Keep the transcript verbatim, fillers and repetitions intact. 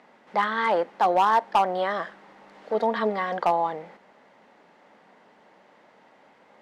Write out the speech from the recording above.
ได้แต่ว่าตอนเนี้ยกูต้องทำงานก่อน